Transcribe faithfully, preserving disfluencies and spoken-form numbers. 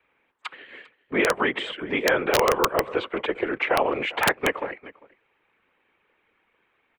We have reached the end, however, of this particular challenge technically.